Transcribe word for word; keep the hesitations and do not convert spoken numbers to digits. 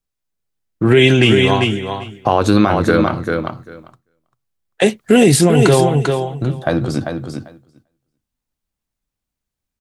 Really 吗？哦，就是慢歌嘛。哎，Really 是慢歌吗？嗯，还是不是？还是不是？